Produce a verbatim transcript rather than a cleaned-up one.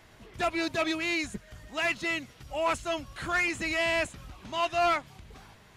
W W E's legend, awesome, crazy ass mother